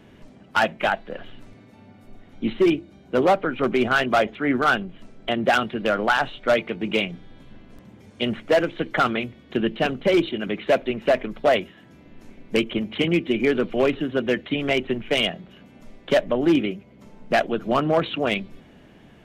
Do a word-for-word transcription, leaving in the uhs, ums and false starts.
I've got this. You see, the Leopards were behind by three runs and down to their last strike of the game. Instead of succumbing to the temptation of accepting second place, they continued to hear the voices of their teammates and fans, kept believing that with one more swing,